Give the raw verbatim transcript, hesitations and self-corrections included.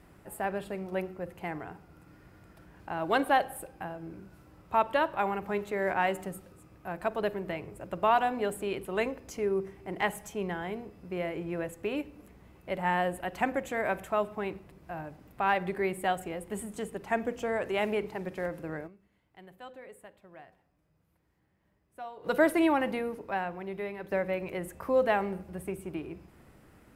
establishing link with camera. Uh, once that's um, popped up, I want to point your eyes to a couple different things. At the bottom, you'll see it's a link to an S T nine via a U S B. It has a temperature of twelve point five degrees Celsius. This is just the temperature, the ambient temperature of the room, and the filter is set to red. So the first thing you want to do uh, when you're doing observing is cool down the C C D.